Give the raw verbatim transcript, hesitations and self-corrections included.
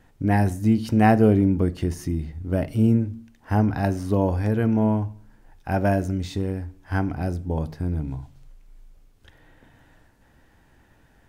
نزدیک نداریم با کسی و این هم از ظاهر ما عوض میشه هم از باطن ما.